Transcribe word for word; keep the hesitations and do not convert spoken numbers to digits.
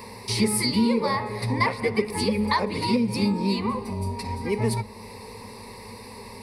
Счастливо наш детектив объединим. Не без...